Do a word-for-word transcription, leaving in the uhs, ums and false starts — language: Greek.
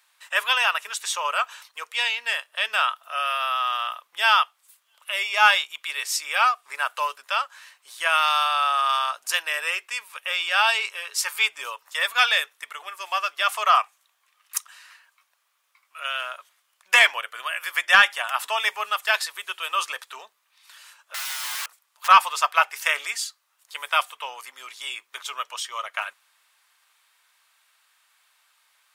Έβγαλε ανακοίνωση τη Sora, η οποία είναι ένα, α, μια έι άι υπηρεσία, δυνατότητα για generative έι άι σε βίντεο. Και έβγαλε την προηγούμενη εβδομάδα διάφορα ε, demo, ρε παιδί μου, βιντεάκια. Αυτό λέει μπορεί να φτιάξει βίντεο του ενός λεπτού, ε, γράφοντας απλά τι θέλεις και μετά αυτό το δημιουργεί, δεν ξέρουμε πόση ώρα κάνει.